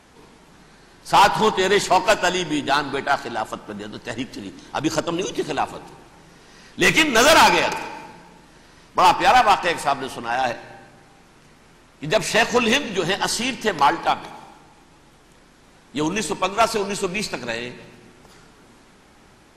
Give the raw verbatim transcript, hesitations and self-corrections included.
साथ हो तेरे शौकत अली भी, जान बेटा खिलाफत पर दिया। तो तहरीक चली, अभी खत्म नहीं हुई थी खिलाफत, लेकिन नजर आ गया था। बड़ा प्यारा वाकया एक साहब ने सुनाया है कि जब शेखुल हिंद जो है असीर थे माल्टा में, ये उन्नीस सौ पंद्रह से उन्नीस सौ बीस तक रहे,